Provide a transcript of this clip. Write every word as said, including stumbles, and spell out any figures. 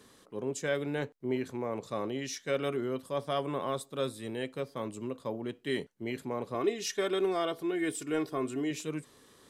Onun çägine mehmanxana işgärleri öýet hasabyna AstraZeneca sancymyny kabul etdi. Mehmanxana işgärleriniň arasynda geçirilen sancym işleri